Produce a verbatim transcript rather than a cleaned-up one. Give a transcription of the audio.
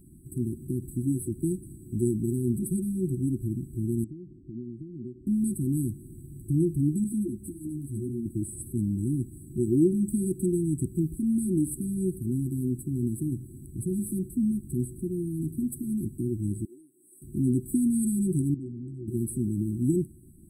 근데 또 비교했을 때 이제 내가 이제 새로운 기기를 배우면서 보면서 얼마 전에 별 동등성이 없지 않은 자료를 볼 수 있는데요. 오일링크 같은 경우는 제품 판매 및 사용을 가능하다는 측면에서 사실상 품목 제스처랑 큰 차이는 없다고 보여지고요. 이 피엠이라는 개념 때문에 이건